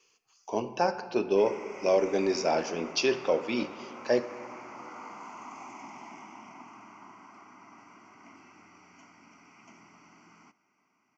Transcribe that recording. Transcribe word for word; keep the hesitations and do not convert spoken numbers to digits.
Kontaktu do la organizaĵojn ĉirkaŭ vi kaj